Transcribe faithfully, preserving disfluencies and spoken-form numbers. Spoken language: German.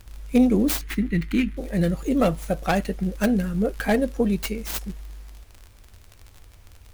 Hindus finden entgegen einer noch immer verbreiteten Annahme keine Polytheisten.